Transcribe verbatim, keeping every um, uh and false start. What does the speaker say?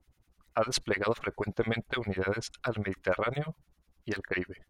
Ha desplegado frecuentemente unidades al Mediterráneo y al Caribe.